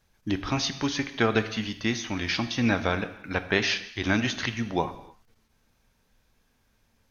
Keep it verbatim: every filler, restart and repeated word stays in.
Les principaux secteurs d'activité sont les chantiers navals, la pêche et l'industrie du bois.